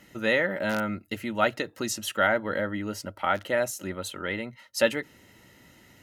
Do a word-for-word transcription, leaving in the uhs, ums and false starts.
there. Um, if you liked it, please subscribe wherever you listen to podcasts. Leave us a rating. Cedric?